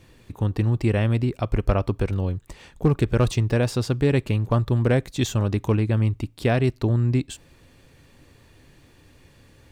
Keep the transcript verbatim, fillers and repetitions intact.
I contenuti Remedy ha preparato per noi. Quello che però ci interessa sapere è che in Quantum Break ci sono dei collegamenti chiari e tondi